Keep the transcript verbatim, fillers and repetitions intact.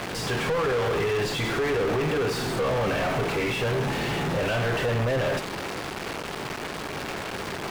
This tutorial is to create a Windows Phone application in under ten minutes.